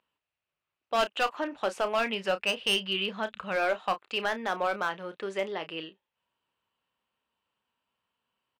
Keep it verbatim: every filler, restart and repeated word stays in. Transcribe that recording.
পত্ৰখন ফচঙৰ নিজকে সেই গিৰিহঁত ঘৰৰ শক্তিমান নামৰ মানুহটো যেন লাগিল।